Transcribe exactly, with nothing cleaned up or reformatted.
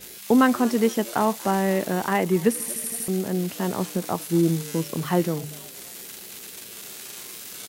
Und man konnte dich jetzt auch bei, äh, A R D Wissen 'n 'n kleinen Ausschnitt auch sehen, wo's um Haltung